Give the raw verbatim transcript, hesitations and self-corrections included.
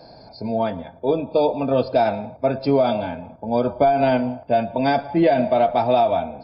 semuanya untuk meneruskan perjuangan, pengorbanan, dan pengabdian para pahlawan